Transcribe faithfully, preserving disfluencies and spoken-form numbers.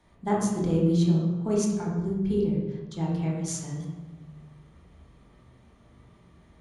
That's the day we shall hoist our blue Peter, Jack Harris said.